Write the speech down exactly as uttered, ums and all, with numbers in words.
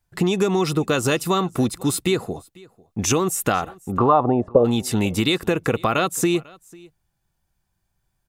Книга может указать вам путь к успеху. Джон Стар, главный исполнительный директор корпорации